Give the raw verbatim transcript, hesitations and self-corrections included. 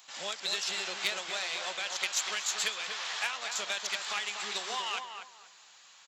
Point position, it'll get away. Ovechkin sprints to it. Alex Ovechkin fighting through the wall.